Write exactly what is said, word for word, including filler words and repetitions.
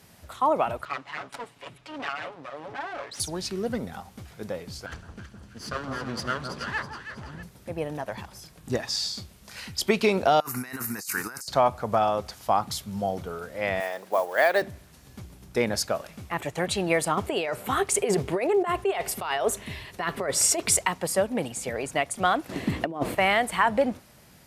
Colorado compound for fifty-nine million dollars. So where's he living now, the days? He's selling all these houses? Maybe in another house. Yes. Speaking of men of mystery, let's talk about Fox Mulder. And while we're at it, Dana Scully. After thirteen years off the air, Fox is bringing back The X-Files, back for a six-episode miniseries next month. And while fans have been